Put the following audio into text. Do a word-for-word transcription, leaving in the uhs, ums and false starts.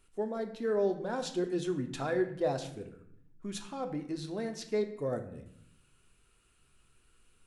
For my dear old master is a retired gas fitter, whose hobby is landscape gardening.